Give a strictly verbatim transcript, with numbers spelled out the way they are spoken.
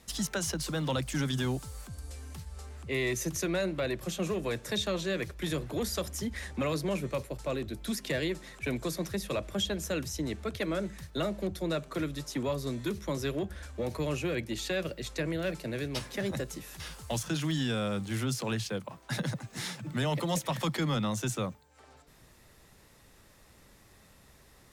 Ce qui se passe cette semaine dans l'actu jeux vidéo. Et cette semaine, bah, les prochains jours vont être très chargés avec plusieurs grosses sorties. Malheureusement, je ne vais pas pouvoir parler de tout ce qui arrive. Je vais me concentrer sur la prochaine salve signée Pokémon, l'incontournable Call of Duty Warzone deux point zéro ou encore un jeu avec des chèvres. Et je terminerai avec un événement caritatif. On se réjouit euh, du jeu sur les chèvres. Mais on commence par Pokémon, hein, c'est ça.